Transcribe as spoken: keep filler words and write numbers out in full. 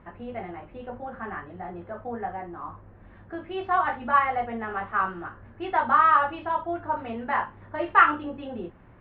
พี่แต่ไหนๆพี่ก็พูดขนาดนี้แล้วนิดก็พูดแล้วกันเนาะคือพี่ชอบอธิบายอะไรเป็นนามธรรมอ่ะพี่จะบ้าพี่ชอบพูดคอมเมนต์แบบเฮ้ยฟังจริงๆดิ